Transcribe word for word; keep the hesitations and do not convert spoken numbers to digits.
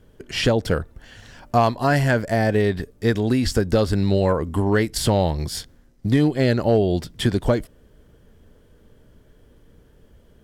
shelter. Um, I have added at least a dozen more great songs, new and old, to the quite